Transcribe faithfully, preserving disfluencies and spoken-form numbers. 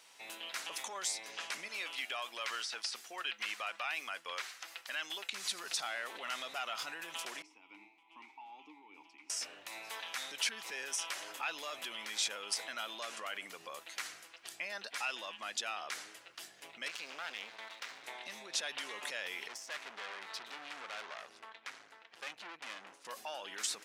Of course, many of you dog lovers have supported me by buying my book, and I'm looking to retire when I'm about one hundred forty-seven from all the royalties. The truth is, I love doing these shows, and I loved writing the book. And I love my job. Making money, in which I do okay, is secondary to doing what I love. Thank you again for all your support.